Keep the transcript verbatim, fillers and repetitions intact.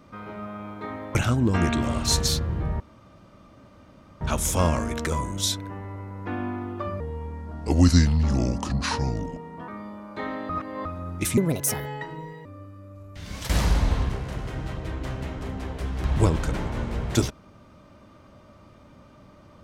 But how long it lasts, how far it goes, are within your control. If you will it so. Welcome